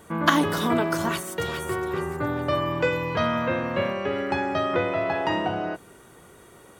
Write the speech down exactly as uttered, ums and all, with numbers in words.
Iconoclastic.